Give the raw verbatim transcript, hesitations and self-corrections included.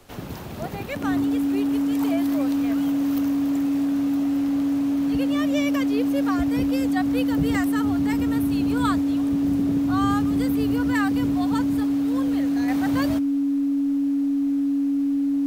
वो देखे पानी की स्पीड कितनी तेज हो रही है। लेकिन यार ये एक अजीब सी बात है कि जब भी कभी ऐसा होता है कि मैं सीढ़ियों आती हूँ और मुझे सीढ़ियों पे आके बहुत सुकून मिलता है, पता नहीं